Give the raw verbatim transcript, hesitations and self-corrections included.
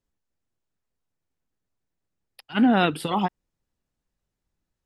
انا بصراحه